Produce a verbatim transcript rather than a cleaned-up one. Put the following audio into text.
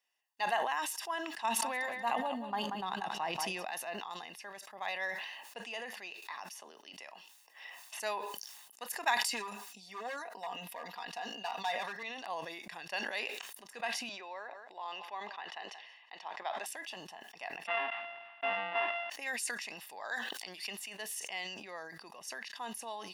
Now that last one, cost-aware, that one might not apply to you as an online service provider, but the other three absolutely do. So let's go back to your long-form content, not my Evergreen and Elevate content, right? Let's go back to your long-form content and talk about the search intent again. Okay. They are searching for, and you can see this in your Google Search Console. You